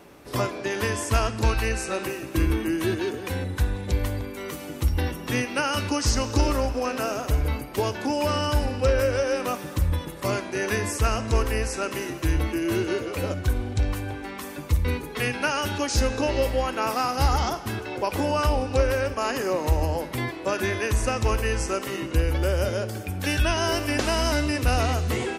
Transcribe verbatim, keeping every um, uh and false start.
Fandelesa konesali ninakushukuru Bwana kwa kuwa umwema. Fandelesa konesali ninakushukuru Bwana kwa kuwa umwema yo. Fandelesa konesali nina nina nina